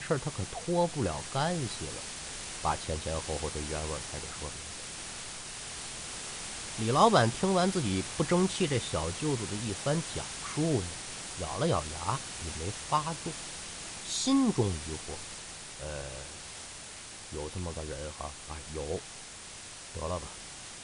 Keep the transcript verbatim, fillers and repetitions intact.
事他可脱不了干系了，把前前后后的原委才给说明。李老板听完自己不争气这小舅子的一番讲述呢，咬了咬牙也没发作，心中疑惑，呃，有这么个人哈啊，有，得了吧，